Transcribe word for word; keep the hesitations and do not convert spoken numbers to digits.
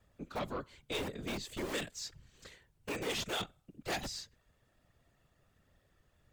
cover in these few minutes. Mishnah Tes.